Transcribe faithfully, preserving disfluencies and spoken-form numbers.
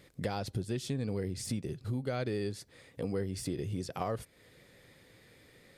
God's position and where he's seated, who God is and where he's seated. He's our